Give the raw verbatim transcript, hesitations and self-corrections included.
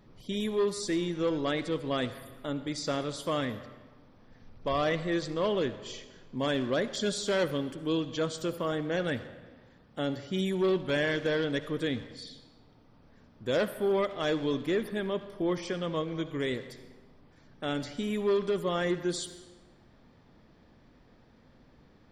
He will see the light of life and be satisfied. By his knowledge, my righteous servant will justify many, and he will bear their iniquities. Therefore I will give him a portion among the great, and he will divide the